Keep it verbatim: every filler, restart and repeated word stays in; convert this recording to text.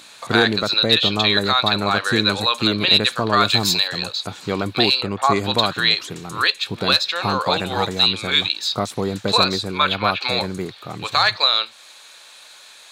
Ryömivät peiton alle ja painoivat silmänsä kiinni edes valoja sammuttamatta, jollen puuttunut siihen vaatimuksillani, kuten hampaiden harjaamisella, kasvojen pesemisellä ja vaatteiden viikkaamisella.